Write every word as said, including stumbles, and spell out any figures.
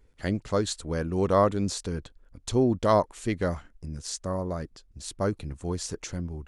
came close to where Lord Arden stood, a tall dark figure in the starlight, and spoke in a voice that trembled.